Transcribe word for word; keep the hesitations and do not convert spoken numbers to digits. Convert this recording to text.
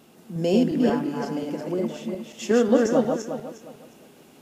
Maybe Rocky is making a wish. Sure looks like it.